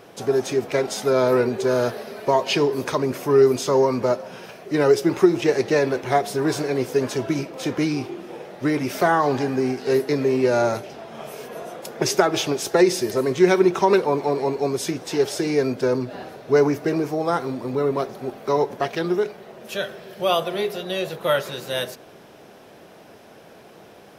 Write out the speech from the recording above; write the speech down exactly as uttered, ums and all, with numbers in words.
Ability of Gensler and uh, Bart Chilton coming through and so on, but you know it's been proved yet again that perhaps there isn't anything to be to be really found in the in the uh, establishment spaces. I mean, do you have any comment on on, on the C T F C and um, where we've been with all that and, and where we might go at the back end of it? Sure. Well, the recent news, of course, is that